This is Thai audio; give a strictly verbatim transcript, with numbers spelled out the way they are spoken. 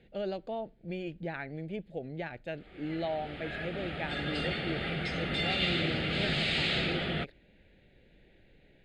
เออแล้วก็มีอีกอย่างหนึ่งที่ผมอยากจะลองไปใช้บริการดูก็คือเห็นว่ามีเรื่องสปาด้วยใช่ไหม